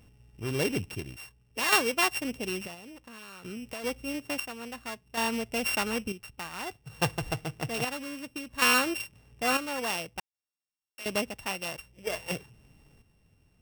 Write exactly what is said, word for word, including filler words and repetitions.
related kitties. Yeah, we brought some kitties in. Um, they're looking for someone to help them with their summer beach spot. They got to lose a few pounds. They're on their way. They're like a target. Yeah.